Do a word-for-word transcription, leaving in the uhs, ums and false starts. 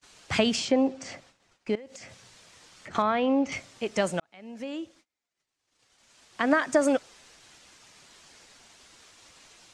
patient, good, kind, it does not envy. And that doesn't